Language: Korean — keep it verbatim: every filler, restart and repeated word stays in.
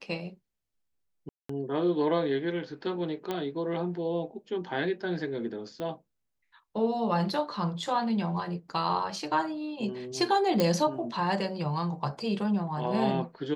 이렇게. 음, 나도 너랑 얘기를 듣다 보니까 이거를 한번 꼭 좀 봐야겠다는 생각이 들었어. 어, 완전 강추하는 영화니까 시간이, 음, 시간을 내서 꼭 음. 봐야 되는 영화인 것 같아, 이런 아, 영화는. 그